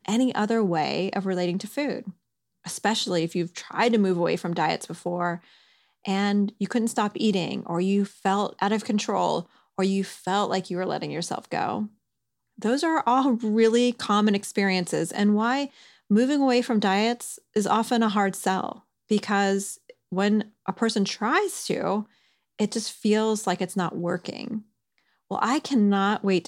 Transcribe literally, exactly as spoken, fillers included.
any other way of relating to food, especially if you've tried to move away from diets before and you couldn't stop eating, or you felt out of control, or you felt like you were letting yourself go. Those are all really common experiences, and why moving away from diets is often a hard sell, because when a person tries to, it just feels like it's not working. Well, I cannot wait